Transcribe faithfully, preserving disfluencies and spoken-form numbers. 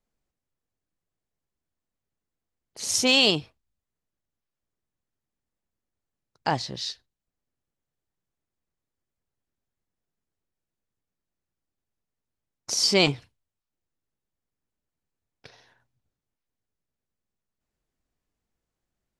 Sim, achas? Sim.